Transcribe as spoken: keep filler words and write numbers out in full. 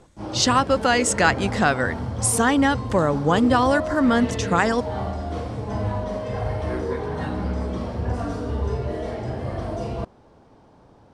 Shopify's got you covered. Sign up for a one dollar per month trial